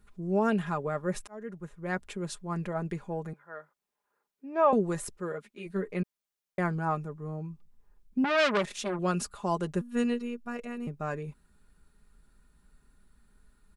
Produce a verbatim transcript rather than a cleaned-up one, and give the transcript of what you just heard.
One, however, started with rapturous wonder on beholding her. No whisper of eager interest ran round the room, nor was she once called a divinity by anybody.